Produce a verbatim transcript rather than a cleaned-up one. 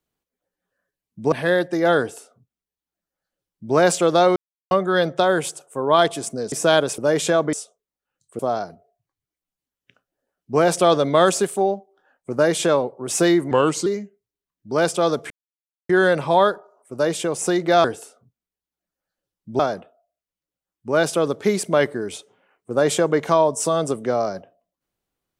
Inherit the earth. Blessed are those who hunger and thirst for righteousness. Satisfied, they shall be satisfied. Blessed are the merciful, for they shall receive mercy. Blessed are the pure in heart, for they shall see God. Blood. Blessed are the peacemakers, for they shall be called sons of God.